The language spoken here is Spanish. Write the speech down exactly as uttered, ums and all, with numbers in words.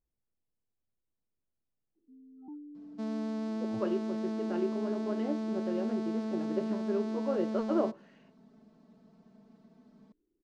Jolín, pues es que tal y como lo pones, no te voy a mentir, es que me apetece hacer un poco de todo.